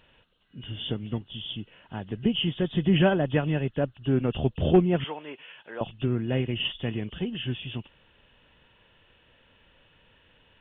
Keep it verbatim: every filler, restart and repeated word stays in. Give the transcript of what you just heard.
Nous sommes donc ici à The Beaches. C'est déjà la dernière étape de notre première journée lors de l'Irish Stallion Trail. Je suis en